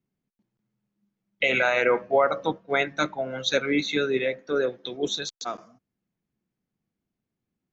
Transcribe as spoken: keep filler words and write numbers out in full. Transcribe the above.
El aeropuerto cuenta con un servicio directo de autobuses a Busan.